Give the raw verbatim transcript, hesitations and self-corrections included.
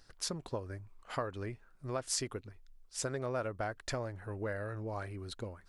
some clothing, hardly, and left secretly, sending a letter back telling her where and why he was going.